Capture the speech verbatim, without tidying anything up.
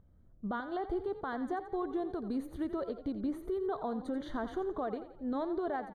বাংলা থেকে পাঞ্জাব পর্যন্ত বিস্তৃত একটি বিস্তীর্ণ অঞ্চল শাসন করে নন্দ রাজ